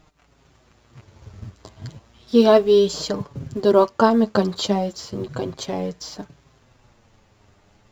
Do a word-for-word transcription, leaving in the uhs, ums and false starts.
Я весел. Дураками кончается не кончается.